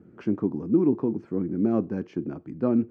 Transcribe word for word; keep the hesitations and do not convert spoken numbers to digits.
Kshen kugel a noodle, kugel throwing them out, that should not be done.